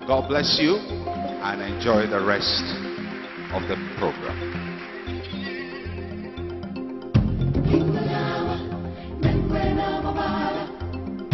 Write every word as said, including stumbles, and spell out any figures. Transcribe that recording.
God bless you and enjoy the rest of the program.